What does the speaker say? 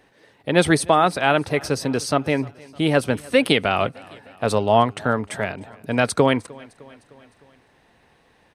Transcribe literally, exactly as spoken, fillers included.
In his response, Adam takes us into something he has been thinking about as a long-term trend, and that's going